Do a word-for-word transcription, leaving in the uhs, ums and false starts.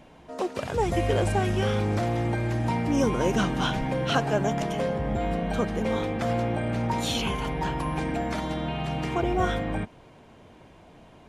怒らないでくださいよ。ミオの笑顔は儚くてとっても綺麗だった。これは